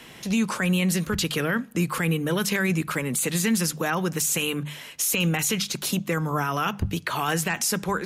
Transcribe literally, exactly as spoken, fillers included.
to the Ukrainians in particular, the Ukrainian military, the Ukrainian citizens as well, with the same same message to keep their morale up, because that support